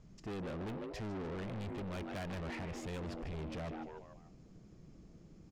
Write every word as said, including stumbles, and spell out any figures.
did a link to or anything like that, never had a sales page up.